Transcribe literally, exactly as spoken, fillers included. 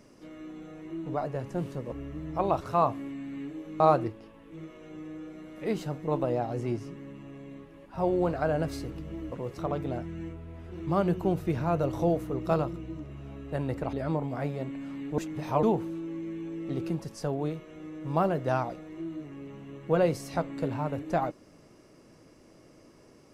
وبعدها تنتظر. الله خاف قادك. عيشها برضا يا عزيزي، هون على نفسك. وتخلقنا ما نكون في هذا الخوف والقلق، لأنك راح لعمر معين وش الحروف اللي كنت تسويه ما له داعي ولا يستحق كل هذا التعب.